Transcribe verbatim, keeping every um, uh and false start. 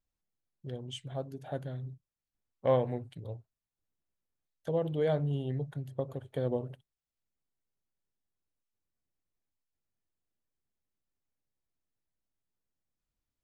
يعني مش محدد حاجة يعني. اه ممكن اه. انت برضه يعني ممكن تفكر في كده برضه.